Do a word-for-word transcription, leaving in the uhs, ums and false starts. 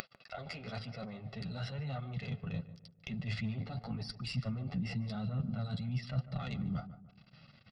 Anche graficamente, la serie è ammirevole e definita come squisitamente disegnata dalla rivista Time.